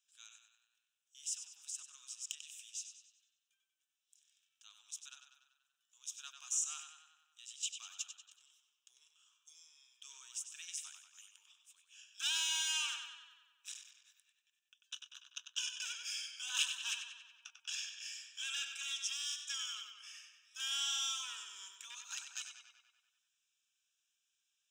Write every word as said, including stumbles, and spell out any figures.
Cara, isso eu vou confessar pra vocês que é difícil. Tá, vamos esperar. Vamos esperar passar e a gente bate, ó. Um, um, um, dois, três, vai. Aí, porra, foi. Não! Eu não acredito! Não! Calma, ai, ai.